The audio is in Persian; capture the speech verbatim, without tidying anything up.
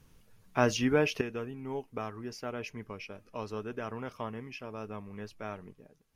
از جیبش تعدادی نقد بر روی سرش میپاشد. آزاده درون خانه میشود و مونس برمیگردد.